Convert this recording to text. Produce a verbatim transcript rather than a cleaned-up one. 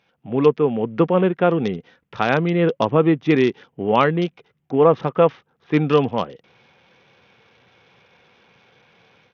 মূলত মদ্যপানের কারণে থায়ামিনের অভাবের জেরে ওয়ার্নিক কোরাসাকফ সিন্ড্রোম হয়।